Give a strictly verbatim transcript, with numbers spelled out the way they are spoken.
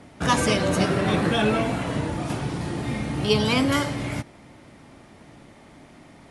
Hacerse. Y Elena